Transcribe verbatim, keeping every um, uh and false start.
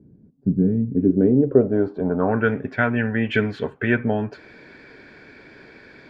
Today, it is mainly produced in the northern Italian regions of Piedmont.